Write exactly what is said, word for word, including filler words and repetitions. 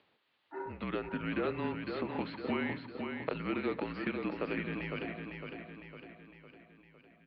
Durante el verano, Soho Square alberga conciertos al aire libre.